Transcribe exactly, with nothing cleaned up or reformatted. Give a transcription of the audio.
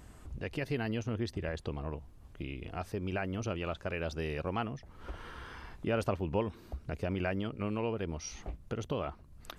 De aquí a cien años no existirá esto, Manolo. Y hace mil años había las carreras de romanos y ahora está el fútbol. De aquí a mil años no, no lo veremos. Pero esto da.